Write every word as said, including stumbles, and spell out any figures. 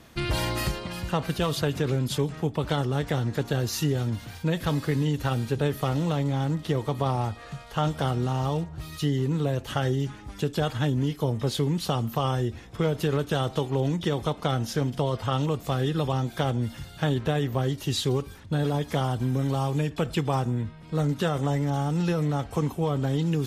ข้าพเจ้าไสเจริญสุขผู้ประกาศรายการกระจายเสียงในค่ำคืนนี้ท่านจะได้ฟังรายงานเกี่ยวกับว่าทางการลาวจีนและไทยจะจัดให้มีกองประชุมสามฝ่ายเพื่อเจรจาตกลงเกี่ยวกับการเชื่อมต่อทางรถไฟระหว่างกันให้ได้ไวที่สุดในรายการเมืองลาวในปัจจุบันหลังจากรายงานเรื่องนักค้นคว้าในนิว